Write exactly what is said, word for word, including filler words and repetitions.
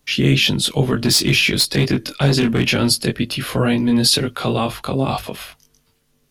negotiations over this issue, stated Azerbaijan's Deputy Foreign Minister Khalaf Khalafov.